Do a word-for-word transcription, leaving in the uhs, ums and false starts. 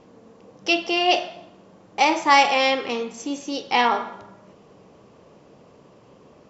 K K S I M and C C L